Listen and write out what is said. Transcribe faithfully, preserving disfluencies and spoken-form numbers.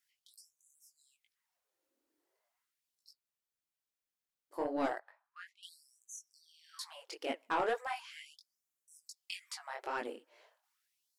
Pull work. What means me to get out of my head into my body.